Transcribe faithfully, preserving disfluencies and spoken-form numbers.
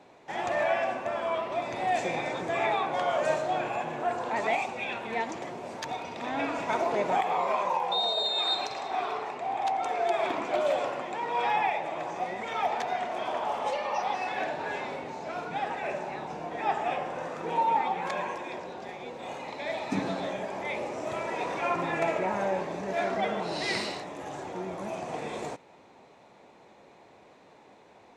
Bài bé dẫn không về bài.